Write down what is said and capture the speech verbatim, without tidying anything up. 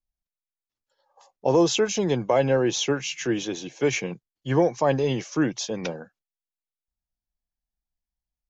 Although searching in binary search trees is efficient, you won't find any fruits in there.